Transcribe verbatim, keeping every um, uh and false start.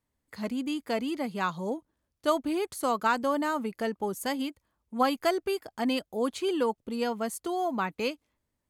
ખરીદી કરી રહ્યા હોવ તો ભેટસોગાદોના વિકલ્પો સહિત વૈકલ્પિક અને ઓછી લોકપ્રિય વસ્તુઓ માટે